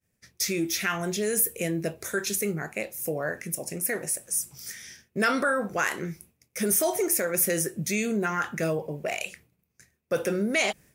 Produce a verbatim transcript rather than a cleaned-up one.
to challenges in the purchasing market for consulting services. Number one, consulting services do not go away, but the myth